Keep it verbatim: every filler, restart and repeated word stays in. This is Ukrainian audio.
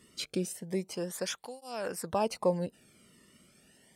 Сидить Сашко з батьком